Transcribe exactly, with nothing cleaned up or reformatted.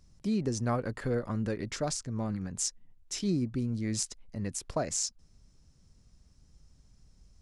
D does not occur on the Etruscan monuments, T being used in its place.